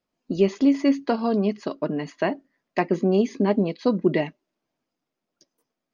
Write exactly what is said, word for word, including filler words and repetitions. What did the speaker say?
Jestli si z toho něco odnese, tak z něj snad něco bude.